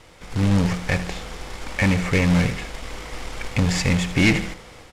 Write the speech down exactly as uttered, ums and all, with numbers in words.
move at any frame rate in the same speed.